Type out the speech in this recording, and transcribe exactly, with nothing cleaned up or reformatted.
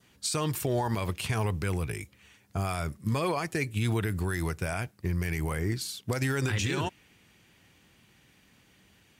some form of accountability. Uh, Mo, I think you would agree with that in many ways, whether you're in the I gym. Do.